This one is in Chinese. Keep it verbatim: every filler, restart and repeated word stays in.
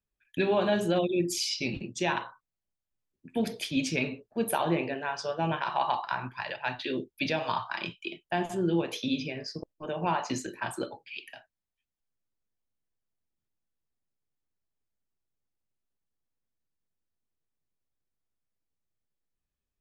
如果那时候就请假，不提前不早点跟他说，让他好好安排的话，就比较麻烦一点。但是如果提前说的话，其实他是 OK 的。